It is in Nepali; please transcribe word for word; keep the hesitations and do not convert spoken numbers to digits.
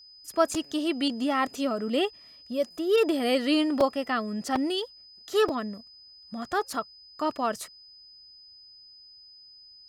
त्यसपछि केही विद्यार्थीहरूले यति धेरै ऋण बोकेका हुन्छन् नि के भन्नु, म त छक्क पर्छु।